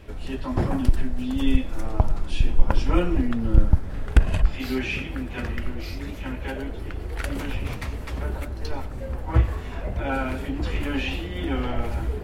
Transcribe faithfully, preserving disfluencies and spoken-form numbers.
qui est en train de publier euh, chez Bragelonne une euh, trilogie, une quadrilogie, une quadrilogie, oui, euh, une trilogie euh,